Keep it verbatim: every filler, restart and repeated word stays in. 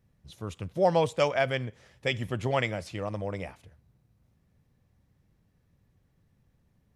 First and foremost, though, Evan, thank you for joining us here on The Morning After.